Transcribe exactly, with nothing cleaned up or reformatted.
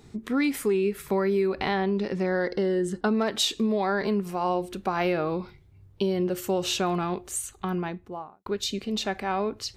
briefly for you, and there is a much more involved bio in the full show notes on my blog, which you can check out